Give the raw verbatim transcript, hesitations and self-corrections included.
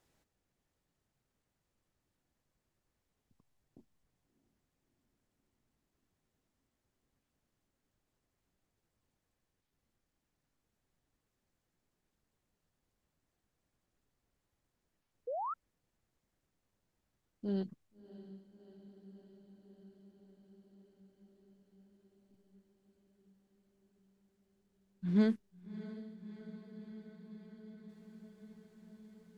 Hm. Mhm.